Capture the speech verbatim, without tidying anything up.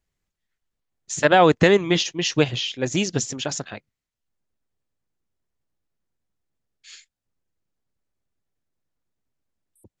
السابع والثامن مش مش وحش، لذيذ بس مش احسن حاجه.